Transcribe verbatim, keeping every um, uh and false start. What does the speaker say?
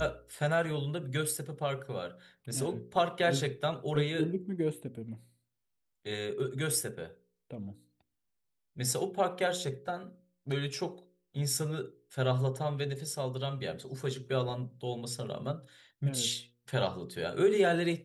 Fener yolunda bir Göztepe Parkı var. Mesela Evet. o park Öz, gerçekten orayı Özgürlük mü Göztepe mi? e, Ö- Göztepe. Tamam. Mesela o park gerçekten böyle çok insanı ferahlatan ve nefes aldıran bir yer. Mesela ufacık bir alanda olmasına rağmen Evet. müthiş ferahlatıyor. Yani öyle yerlere